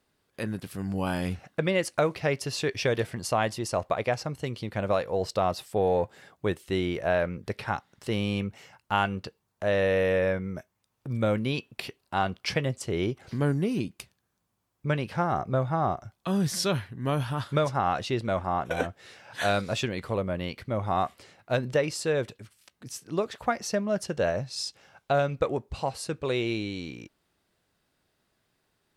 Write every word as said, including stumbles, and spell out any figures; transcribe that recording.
in a different way. I mean, it's okay to show different sides of yourself, but I guess I'm thinking kind of like All Stars four with the um, the cat theme and um, Monique and Trinity. Monique? Monique Hart, Mo Hart. Oh, sorry, Mo Hart. Mo Hart, she is Mo Hart now. um, I shouldn't really call her Monique, Mo Hart. And um, they served, it looks quite similar to this, um, but would possibly